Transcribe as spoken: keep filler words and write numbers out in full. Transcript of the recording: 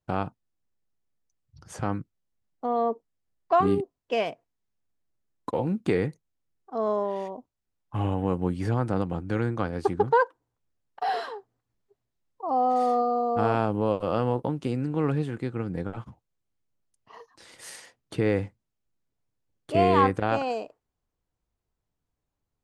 사, 삼, 어, 이, 껌게. 껌게? 어, 아, 뭐야, 뭐 이상한 단어 만드는 거 아니야, 지금? 어, 아, 뭐, 아, 뭐, 껌게 있는 걸로 해줄게, 그럼 내가. 게, 깨야, 게다, 깨.